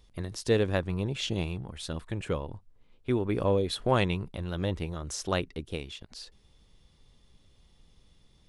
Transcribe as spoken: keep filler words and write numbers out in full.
And instead of having any shame or self-control, he will be always whining and lamenting on slight occasions.